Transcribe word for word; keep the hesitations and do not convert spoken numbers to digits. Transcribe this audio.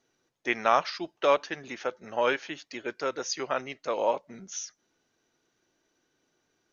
Den Nachschub dorthin lieferten häufig die Ritter des Johanniterordens.